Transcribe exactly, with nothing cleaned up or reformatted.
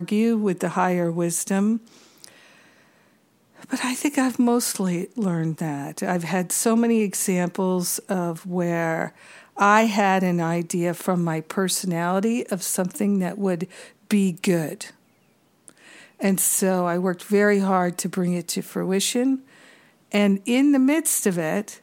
argue with the higher wisdom. But I think I've mostly learned that. I've had so many examples of where I had an idea from my personality of something that would be good. And so I worked very hard to bring it to fruition. And in the midst of it,